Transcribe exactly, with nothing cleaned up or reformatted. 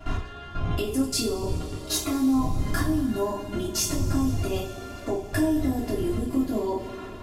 蝦夷地を北の海の道と書いて北海道と呼ぶことを